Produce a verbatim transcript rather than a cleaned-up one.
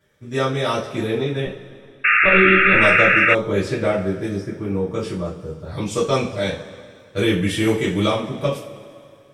विद्या में आज की रहने दें। माता पिता को ऐसे डांट देते जैसे कोई नौकर से बात करता है। हम स्वतंत्र हैं, अरे विषयों के गुलाम तो कब